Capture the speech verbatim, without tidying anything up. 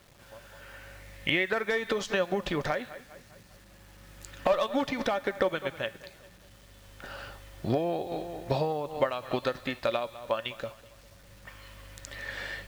ये इधर गई तो उसने अंगूठी उठाई और अंगूठी उठा के टोबे में फेंक दी। वो बहुत बड़ा कुदरती तालाब पानी का,